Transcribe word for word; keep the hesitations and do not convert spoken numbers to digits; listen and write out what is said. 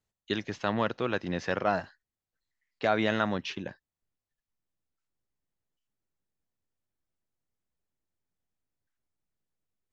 y el que está muerto la tiene cerrada. ¿Qué había en la mochila?